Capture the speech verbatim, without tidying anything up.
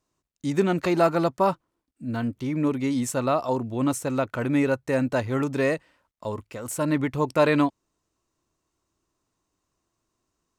ಇದ್ ನನ್ ಕೈಲಾಗಲ್ಲಪ್ಪ! ನನ್ ಟೀಮ್ನೋರ್ಗೆ ಈ ಸಲ ಅವ್ರ್ ಬೋನಸ್ಸೆಲ್ಲ ಕಡ್ಮೆ ಇರತ್ತೆ ಅಂತ ಹೇಳುದ್ರೆ ಅವ್ರ್ ಕೆಲ್ಸನೇ ಬಿಟ್ಹೋಗ್ತಾರೇನೋ.